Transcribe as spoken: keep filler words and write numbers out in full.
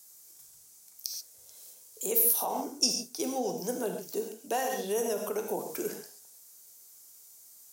Jeg fant ikke modne mølter, bare nøkler kortu.